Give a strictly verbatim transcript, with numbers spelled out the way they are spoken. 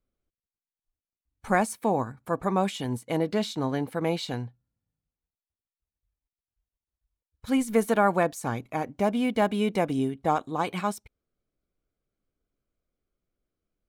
Press four for promotions and additional information. Please visit our website at w w w dot lighthouse